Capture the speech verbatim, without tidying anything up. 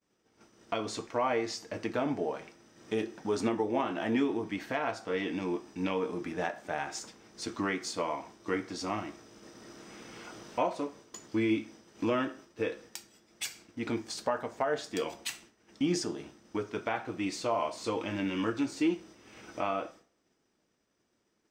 I was surprised at the Gun Boy. It was number one. I knew it would be fast, but I didn't know, know it would be that fast. It's a great saw, great design. Also, we learned that you can spark up fire steel easily with the back of these saws. So in an emergency, uh,